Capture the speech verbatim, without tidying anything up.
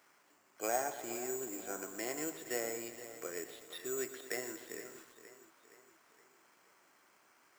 Glassview is on the menu today, but it's too expensive.